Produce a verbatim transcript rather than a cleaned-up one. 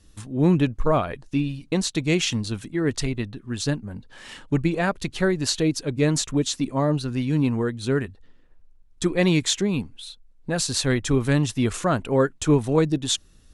wounded pride, the instigations of irritated resentment, would be apt to carry the states against which the arms of the Union were exerted to any extremes necessary to avenge the affront or to avoid the disgrace